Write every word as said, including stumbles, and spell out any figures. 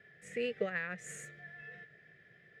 sea glass.